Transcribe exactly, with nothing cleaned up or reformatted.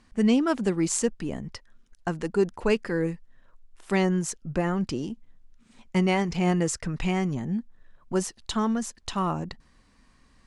The name of the recipient of the good Quaker friend's bounty and Aunt Hannah's companion was Thomas Todd.